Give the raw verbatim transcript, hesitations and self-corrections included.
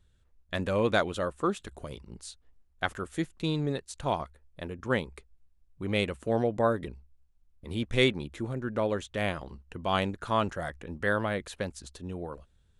And though that was our first acquaintance, after fifteen minutes' talk and a drink, we made a formal bargain, and he paid me two hundred dollars down to bind the contract and bear my expenses to New Orleans.